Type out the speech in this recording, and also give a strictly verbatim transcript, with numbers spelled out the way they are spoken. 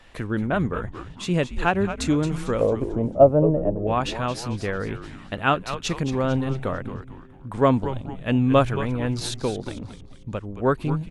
could remember, she had pattered to and fro between oven and wash-house and dairy, and out to chicken run and garden, grumbling and muttering and scolding, but working